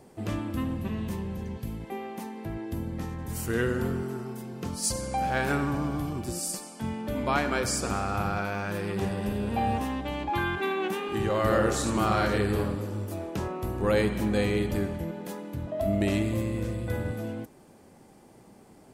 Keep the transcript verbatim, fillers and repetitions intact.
Fierce hands by my side, your smile brightening me.